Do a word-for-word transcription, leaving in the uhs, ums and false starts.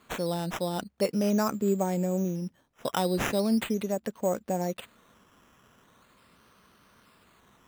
Sir Launcelot, it may not be by no mean, for I was so entreated at the court that I